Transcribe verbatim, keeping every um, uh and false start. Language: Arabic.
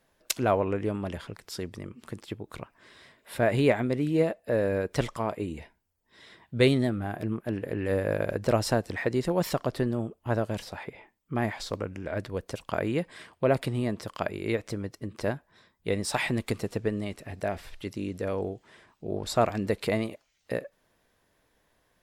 لا والله اليوم ما لي خلق تصيبني، ممكن تجي بكرة. فهي عملية تلقائية، بينما الدراسات الحديثة وثقت أنه هذا غير صحيح، ما يحصل العدوى التلقائية، ولكن هي انتقائية. يعتمد أنت، يعني صح أنك أنت تبنيت أهداف جديدة و... وصار عندك يعني